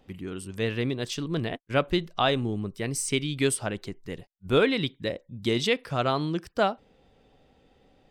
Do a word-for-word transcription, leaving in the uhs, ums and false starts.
biliyoruz. Ve R E M'in açılımı ne? Rapid Eye Movement, yani seri göz hareketleri. Böylelikle gece karanlıkta